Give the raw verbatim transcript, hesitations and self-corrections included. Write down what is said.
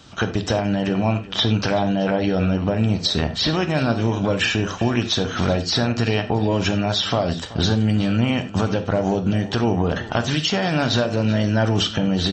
капитальный ремонт центральной районной больницы. Сегодня на двух больших улицах в райцентре уложен асфальт, заменены водопроводные трубы. Отвечая на заданный на русском языке